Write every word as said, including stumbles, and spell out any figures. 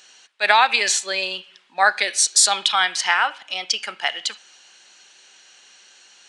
But obviously, markets sometimes have anti-competitive